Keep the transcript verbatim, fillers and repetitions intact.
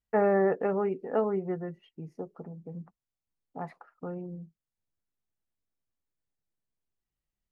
A, a, Li- a Liga da Justiça, por exemplo. Acho que foi.